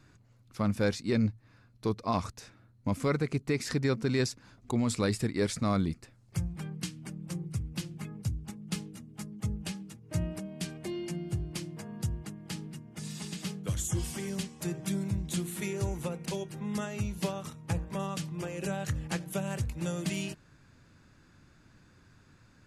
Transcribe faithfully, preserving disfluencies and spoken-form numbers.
van vers een tot agt. Maar voordat ek die teksgedeelte lees, kom ons luister eers na 'n lied. Daar's soveel te doen, soveel wat op my wag. Ek maak my reg, ek werk nou die